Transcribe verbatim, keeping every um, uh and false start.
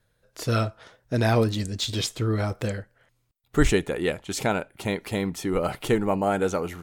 It's an analogy that you just threw out there. Appreciate that. Yeah, just kind of came came to uh, came to my mind as I was